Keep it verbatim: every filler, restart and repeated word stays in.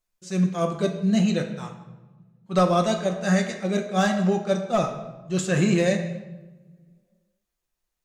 से मुताबिकत नहीं रखता। खुदा वादा करता है कि अगर काइन वो करता जो सही है